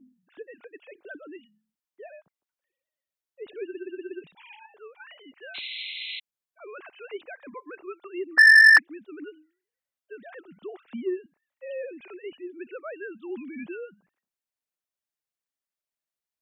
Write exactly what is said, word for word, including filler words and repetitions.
Ich check's einfach nicht. Ja. Ich will so Alter. Aber man hat schon echt gar keinen Bock mehr drüber zu reden. Ich will zumindest. Das ist einfach so viel. Äh, schon echt mittlerweile so müde.